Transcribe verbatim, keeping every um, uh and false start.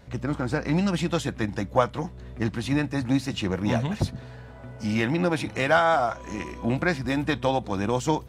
Que tenemos que analizar. En mil novecientos setenta y cuatro, el presidente es Luis Echeverría uh-huh. Álvarez. Y en mil novecientos era eh, un presidente todopoderoso